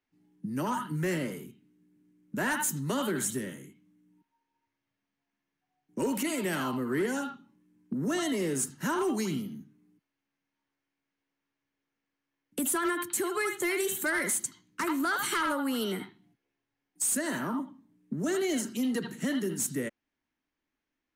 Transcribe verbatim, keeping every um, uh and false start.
Not May. That's Mother's Day. Okay now, Maria. When is Halloween? It's on October thirty-first. I love Halloween. Sam, when is Independence Day?